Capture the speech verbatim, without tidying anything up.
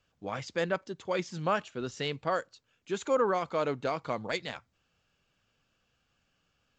Why spend up to twice as much for the same parts? Just go to rock auto dot com right now.